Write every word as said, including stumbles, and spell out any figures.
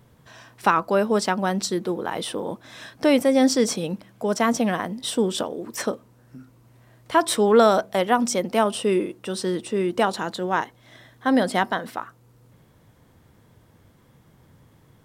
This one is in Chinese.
法规或相关制度来说，对于这件事情国家竟然束手无策。他除了、欸、让检调去就是去调查之外，他没有其他办法。